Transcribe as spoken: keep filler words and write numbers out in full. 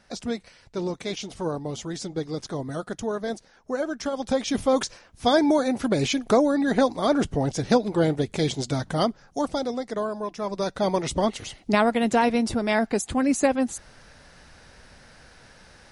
Last week, the locations for our most recent Big Let's Go America Tour events. Wherever travel takes you, folks, find more information. Go earn your Hilton Honors Points at Hilton Grand Vacations dot com or find a link at R M World Travel dot com under sponsors. Now we're going to dive into America's twenty-seventh